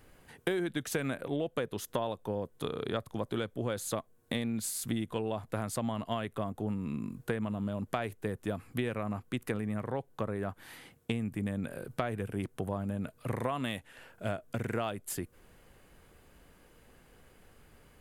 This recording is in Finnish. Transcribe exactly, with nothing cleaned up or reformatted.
Öyhytyksen lopetustalkoot jatkuvat Yle Puheessa ensi viikolla tähän samaan aikaan, kun teemanamme on päihteet ja vieraana pitkän linjan rokkari ja entinen päihderiippuvainen Rane äh, Raitsi.